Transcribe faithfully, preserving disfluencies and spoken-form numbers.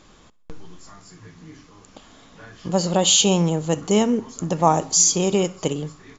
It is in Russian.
возвращение в эдем два серия три